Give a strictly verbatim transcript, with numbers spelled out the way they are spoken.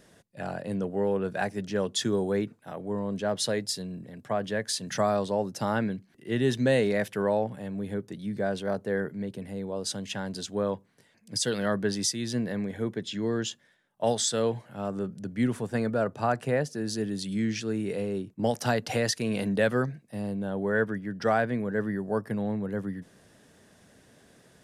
uh, in the world of Active Gel two oh eight. Uh, we're on job sites and, and projects and trials all the time, and it is May after all, and we hope that you guys are out there making hay while the sun shines as well. It's certainly our busy season, and we hope it's yours also. Uh, the, the beautiful thing about a podcast is it is usually a multitasking endeavor, and uh, wherever you're driving, whatever you're working on, whatever you're